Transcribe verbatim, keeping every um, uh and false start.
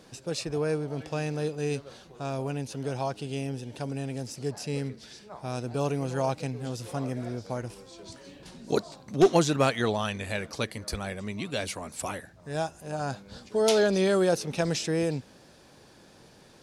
Especially the way we've been playing lately, uh, winning some good hockey games and coming in against a good team. Uh, the building was rocking. It was a fun game to be a part of. What what was it about your line that had it clicking tonight? I mean, you guys were on fire. Yeah, yeah. Well, earlier in the year we had some chemistry, and